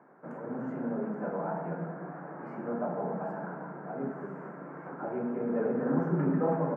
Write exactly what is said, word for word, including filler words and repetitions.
con un signo de interrogación. Y si no, tampoco pasa nada, ¿vale? ¿Alguien quiere intervenir? Tenemos un micrófono.